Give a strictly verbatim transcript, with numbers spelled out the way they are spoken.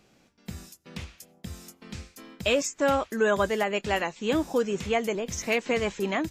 Esto, luego de la declaración judicial del ex jefe de finanzas